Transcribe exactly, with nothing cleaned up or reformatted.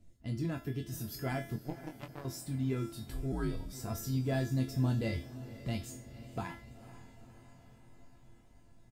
And do not forget to subscribe for more Studio tutorials. I'll see you guys next Monday. Thanks. Bye.